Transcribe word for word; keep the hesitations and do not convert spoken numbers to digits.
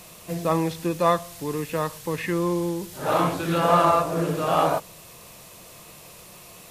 संस्तुतः पुरुषः पशु संस्तुतः पुरुषः